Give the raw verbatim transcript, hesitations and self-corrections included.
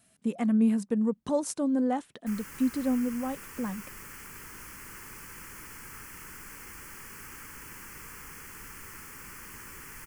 The enemy has been repulsed on the left and defeated on the right flank.